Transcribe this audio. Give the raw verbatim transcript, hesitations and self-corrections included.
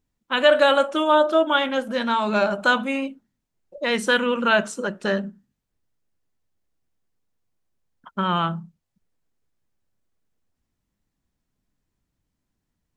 अगर गलत हुआ तो माइनस देना होगा तभी। ऐसा रूल रख सकते हैं। हाँ।